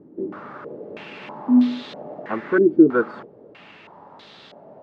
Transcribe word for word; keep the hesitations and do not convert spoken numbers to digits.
I'm pretty sure that's